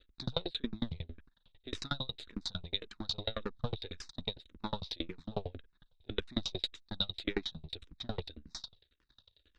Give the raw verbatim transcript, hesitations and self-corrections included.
To those who knew him, his silence concerning it was a louder protest against the policy of Laud than the fiercest denunciations of the Puritans.